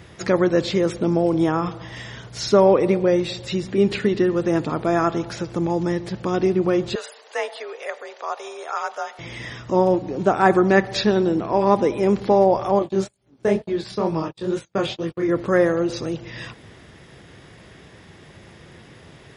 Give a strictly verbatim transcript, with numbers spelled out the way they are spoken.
Discovered that she has pneumonia. So anyway, she's being treated with antibiotics at the moment. But anyway, just thank you, everybody. Uh, the, oh, the ivermectin and all the info. Oh, just thank you so much, and especially for your prayers.